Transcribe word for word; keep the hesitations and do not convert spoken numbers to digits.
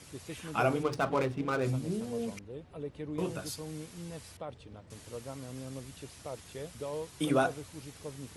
Ale mimo está por encima de samorządy, ale kierują zupełnie inne wsparcie na ten program, a mianowicie wsparcie do końcowych użytkowników.